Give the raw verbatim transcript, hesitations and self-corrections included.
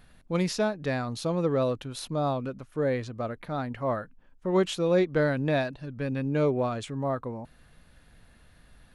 When he sat down, some of the relatives smiled at the phrase about a kind heart, for which the late baronet had been in no wise remarkable.